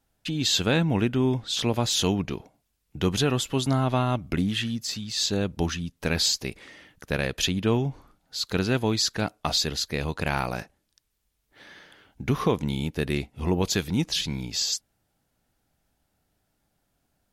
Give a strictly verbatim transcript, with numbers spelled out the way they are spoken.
Či svému lidu slova soudu. Dobře rozpoznává blížící se boží tresty, které přijdou skrze vojska asyrského krále. Duchovní, tedy hluboce vnitřní